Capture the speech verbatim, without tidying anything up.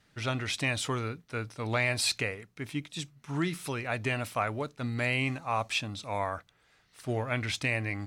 understand sort of the, the, the landscape, if you could just briefly identify what the main options are for understanding